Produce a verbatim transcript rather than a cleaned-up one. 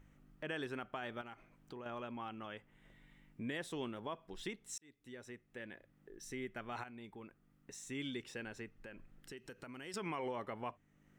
Edellisenä päivänä tulee olemaan noi Nesun vappusitsit ja sitten siitä vähän niin kuin silliksenä sitten, sitten tämmönen isomman luokan vappu.